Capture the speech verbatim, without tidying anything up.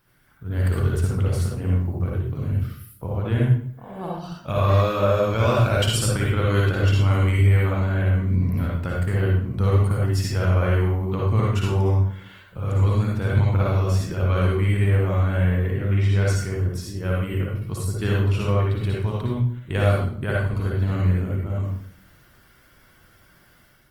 do nejakého decembra sa neviem kúpať úplne v pohode. Oh. Uh, veľa hráčov sa pripravuje tak, že majú vyhrievané také do rukavici dávajú, do korčul, rôzne termoprádla si dávajú vyhrievané lyžiarske veci, aby v podstate udržovali tú teplotu. Ja, ja konkrétne mám jedno iba.